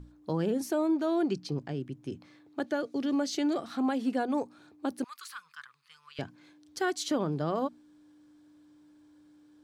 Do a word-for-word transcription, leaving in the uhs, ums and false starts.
応援ソンドンリチンアイビティ、またうるま市の浜比嘉の松本さんからの電話やチャーチションド